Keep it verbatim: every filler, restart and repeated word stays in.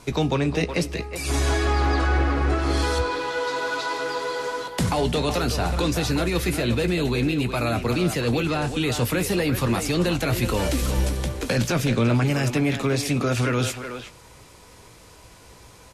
¿Qué componente este? Autocotransa, concesionario oficial B M W Mini para la provincia de Huelva, les ofrece la información del tráfico. El tráfico en la mañana de este miércoles cinco de febrero es...